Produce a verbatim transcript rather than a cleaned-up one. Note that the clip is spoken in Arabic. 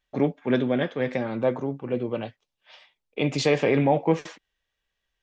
جروب ولاد وبنات وهي كان عندها جروب ولاد وبنات. أنتِ شايفة إيه الموقف